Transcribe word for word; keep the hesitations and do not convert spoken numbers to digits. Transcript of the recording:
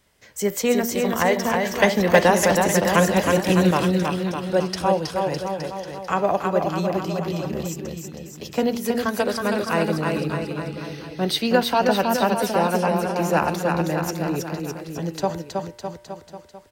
Sie erzählen aus ihrem Alltag, sprechen über das, was diese Krankheit mit ihnen macht, über die Traurigkeit, aber auch über die Liebe, die geblieben ist. Ich kenne diese Krankheit aus meinem eigenen Leben. Mein Schwiegervater hat zwanzig Jahre lang mit dieser Art von Demenz gelebt. Meine Tochter, Tochter, Tochter, Tochter.